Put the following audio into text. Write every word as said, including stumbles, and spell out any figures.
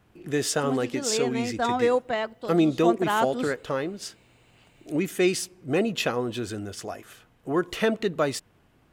This sound like it's so easy to do. I mean, don't we falter at times? We face many challenges in this life. We're tempted by